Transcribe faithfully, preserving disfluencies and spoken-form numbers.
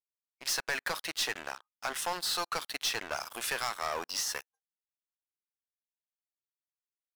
Il s'appelle Corticella, Alfonso Corticella, rue Ferrara au dix-sept.